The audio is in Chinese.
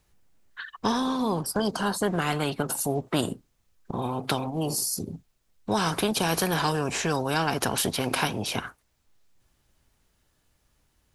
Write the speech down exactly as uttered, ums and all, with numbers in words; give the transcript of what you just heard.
哦，所以他是埋了一个伏笔。哦，懂意思。哇，听起来真的好有趣哦，我要来找时间看一下。